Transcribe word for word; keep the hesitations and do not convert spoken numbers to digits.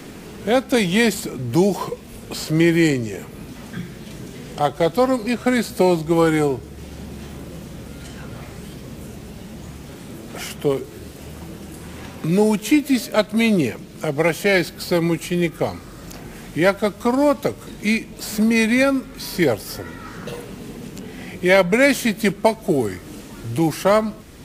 Это есть дух смирения, о котором и Христос говорил, что научитесь от меня, обращаясь к своим ученикам, я как кроток и смирен сердцем, и обрящите покой душам